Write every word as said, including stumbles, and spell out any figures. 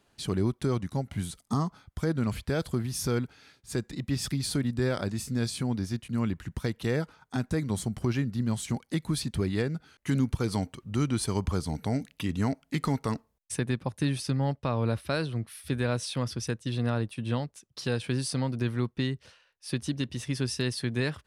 sur les hauteurs du campus un, près de l'amphithéâtre Visseul. Cette épicerie solidaire à destination des étudiants les plus précaires intègre dans son projet une dimension éco-citoyenne que nous présentent deux de ses représentants, Kélian et Quentin. Ça a été porté justement par la F A G, donc Fédération Associative Générale Étudiante, qui a choisi justement de développer ce type d'épicerie sociale et solidaire